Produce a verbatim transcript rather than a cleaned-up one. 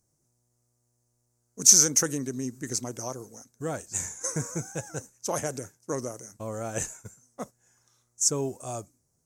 Which is intriguing to me because my daughter went. Right. So I had to throw that in. All right. So uh,